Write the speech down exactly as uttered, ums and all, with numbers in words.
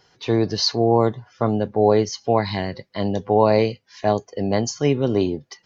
drew the sword from the boy's forehead, and the boy felt immensely relieved.